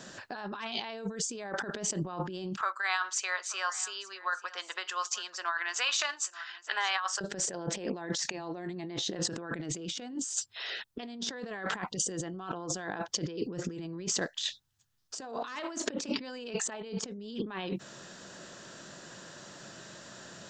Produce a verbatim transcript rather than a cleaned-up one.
Um, I, I oversee our purpose and well-being programs here at C L C. We work with individuals, teams, and organizations, and I also facilitate large-scale learning initiatives with organizations and ensure that our practices and models are up to date with leading research. So I was particularly excited to meet my